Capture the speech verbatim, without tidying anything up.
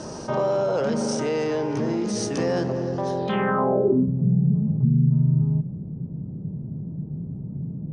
Рассеянный свет.